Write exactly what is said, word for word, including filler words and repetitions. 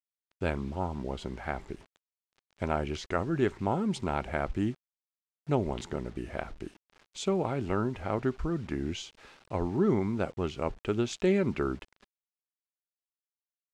then Mom wasn't happy. And I discovered if Mom's not happy, no one's going to be happy. So I learned how to produce a room that was up to the standard.